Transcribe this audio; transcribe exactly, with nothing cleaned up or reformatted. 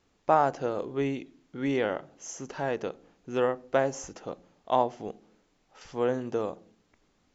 But we were still the best of friends.